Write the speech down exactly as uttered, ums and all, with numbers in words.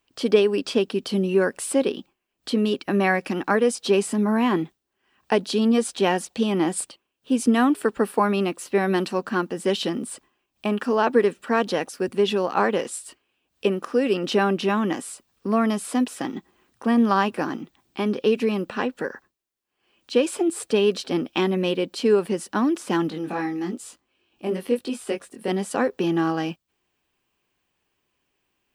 Today we take you to New York City to meet American artist Jason Moran. A genius jazz pianist, he's known for performing experimental compositions and collaborative projects with visual artists, including Joan Jonas, Lorna Simpson, Glenn Ligon, and Adrian Piper. Jason staged and animated two of his own sound environments in the fifty-sixth Venice Art Biennale.